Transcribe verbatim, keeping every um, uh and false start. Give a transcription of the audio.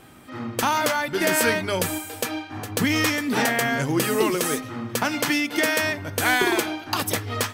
All right, Big Signal. We in here. And who you rolling with? And P K.